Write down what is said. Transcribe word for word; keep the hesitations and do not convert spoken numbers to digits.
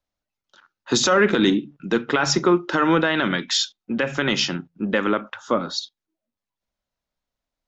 Historically, the classical thermodynamics definition developed first.